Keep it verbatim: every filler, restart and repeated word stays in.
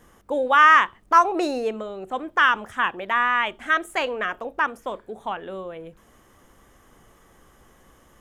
กูว่าต้องมีมึงส้มตำขาดไม่ได้ห้ามเซ็งนะต้องตำสดกูขอเลย